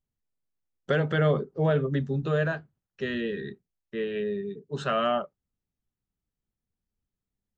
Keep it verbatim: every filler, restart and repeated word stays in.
Pero, pero, bueno, mi punto era que, que usaba,